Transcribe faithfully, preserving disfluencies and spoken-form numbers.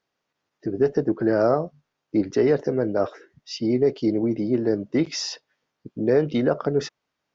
Tebda tadukla-a di Lezzayer Tamaneɣt, syin akkin wid i yellan deg-s nnan-d ilaq ad nusemma.